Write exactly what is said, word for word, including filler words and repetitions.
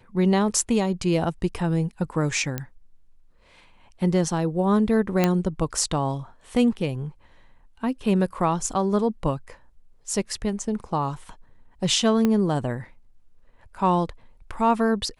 renounced the idea of becoming a grocer. And as I wandered round the bookstall, thinking, I came across a little book, sixpence in cloth, a shilling in leather, called Proverbs